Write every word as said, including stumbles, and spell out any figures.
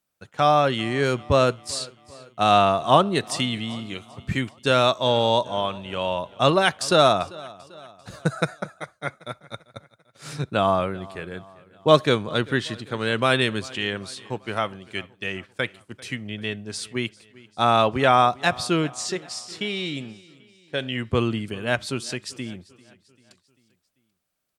the car, your earbuds, uh, on your T V, your computer, or on your Alexa. No, I'm really kidding. Welcome. I appreciate you coming in. My name is James. Hope you're having a good day. Thank you for tuning in this week. Uh, we are episode sixteen. Can you believe it? Episode sixteen.